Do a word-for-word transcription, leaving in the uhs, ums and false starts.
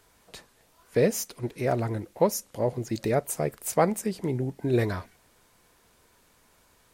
West und Erlangen Ost brauchen Sie derzeit zwanzig Minuten länger.